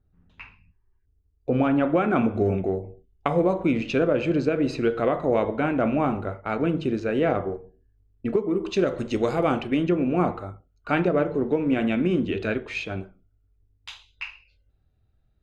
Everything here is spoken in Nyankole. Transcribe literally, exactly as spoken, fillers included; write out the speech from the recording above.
Omwanya gwa Namugongo aho bakwijukira abajulizi abaisirwe Kabaka wa Buganda Mwanga ahabw'enyikiriza yaabo nigwo guri kukira kugibwaho abantu bingi omu mwaka kandi abari kuruga omu myanya mingi etari kushushana.